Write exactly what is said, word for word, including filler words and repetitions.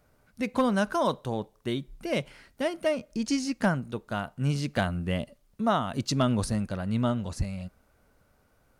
でこの中を通っていってだいたいいちじかんとかにじかんでまあいちまんごせんえんからにまんごせんえん